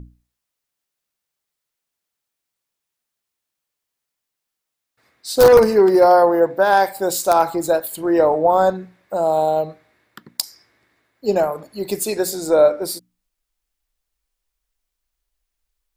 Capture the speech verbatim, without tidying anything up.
So here we are, we are back. The stock is at three oh one. Um, you know, you can see this is a this is